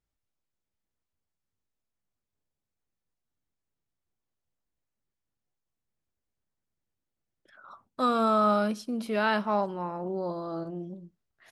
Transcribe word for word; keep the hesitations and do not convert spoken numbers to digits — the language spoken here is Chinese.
呃，兴趣爱好嘛，我